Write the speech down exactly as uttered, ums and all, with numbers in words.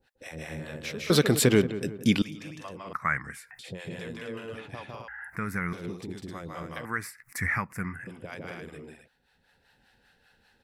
And troopers are considered elite mountain climbers. And they're there to help those that are looking to climb Mount Everest, to help them and guide them.